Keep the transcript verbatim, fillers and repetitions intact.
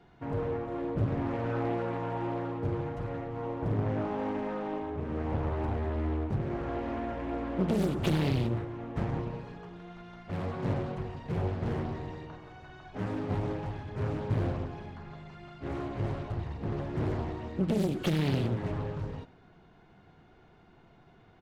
Big game. Big game.